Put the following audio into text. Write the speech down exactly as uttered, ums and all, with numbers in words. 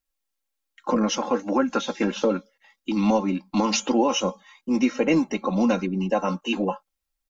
con los ojos vueltos hacia el sol, inmóvil, monstruoso, indiferente como una divinidad antigua.